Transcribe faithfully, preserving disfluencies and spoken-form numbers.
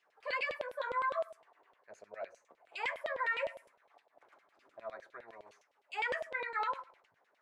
Can I get some summer rolls? And some rice. And some rice. And I like spring rolls. And a spring roll.